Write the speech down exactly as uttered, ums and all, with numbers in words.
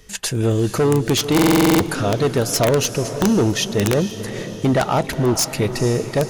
Wirkung besteht gerade der Sauerstoffbindungsstelle in der Atmungskette der